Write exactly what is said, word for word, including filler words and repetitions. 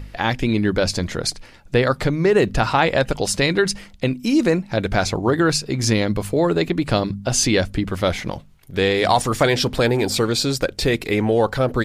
acting in your best interest. They are committed to high ethical standards and even had to pass a rigorous exam before they could become a C F P professional. They offer financial planning and services that take a more comprehensive